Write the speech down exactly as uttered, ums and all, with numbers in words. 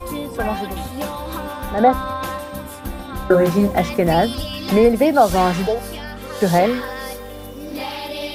sont mangés debout. Ma mère d'origine ashkénaze, mais élevée dans un judaïsme culturel